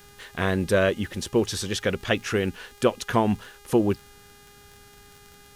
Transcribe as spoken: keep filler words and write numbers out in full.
And uh, you can support us, so just go to patreon.com forward